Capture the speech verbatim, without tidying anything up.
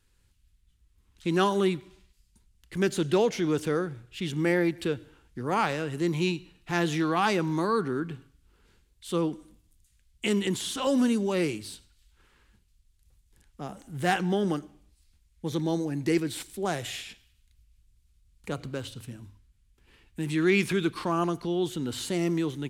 He not only commits adultery with her, she's married to Uriah, then he has Uriah murdered. So in, in so many ways, uh, that moment was a moment when David's flesh got the best of him. And if you read through the Chronicles and the Samuels and the